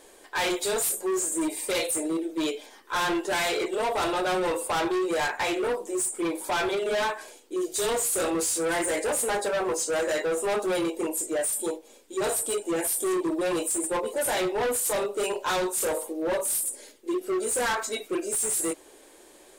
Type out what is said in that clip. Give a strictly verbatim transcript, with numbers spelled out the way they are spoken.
I just boost the effect a little bit. And I love another one, Familiar. I love this cream. Familiar is just a moisturizer, just natural moisturizer. It does not do anything to their skin. You just keep their skin the way it is. But because I want something out of what the producer actually produces, the